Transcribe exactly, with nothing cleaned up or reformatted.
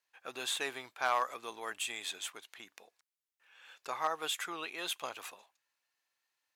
of the saving power of the Lord Jesus with people. The harvest truly is plentiful,